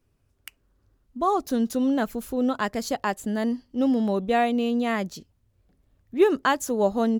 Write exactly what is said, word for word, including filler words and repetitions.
Bɔɔlo tuntum na fufuo no akɛhyɛ atena no mu ma obiara ani agye. Wim ate wɔ hɔ